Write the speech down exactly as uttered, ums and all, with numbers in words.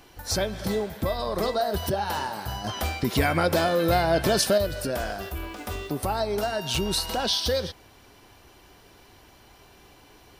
Senti un po' Roberta, ti chiama dalla trasferta, tu fai la giusta scelta.